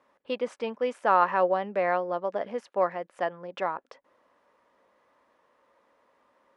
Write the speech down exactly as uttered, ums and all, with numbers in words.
He distinctly saw how one barrel leveled at his forehead suddenly dropped.